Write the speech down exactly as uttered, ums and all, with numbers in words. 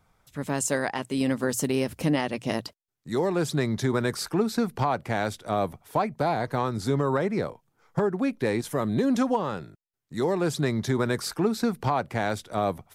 Professor at the University of Connecticut. You're listening to an exclusive podcast of Fight Back on Zoomer Radio, heard weekdays from noon to one. You're listening to an exclusive podcast of